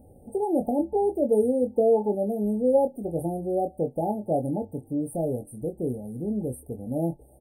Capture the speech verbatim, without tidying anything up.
もちろんね、担保音で言うと、このね、にじゅうワットとかさんじゅうワットってアンカーでもっと小さいやつ出てはいるんですけどね、